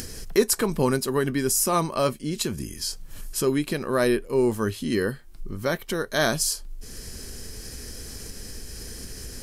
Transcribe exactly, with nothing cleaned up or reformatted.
its components are going to be the sum of each of these. So we can write it over here, vector S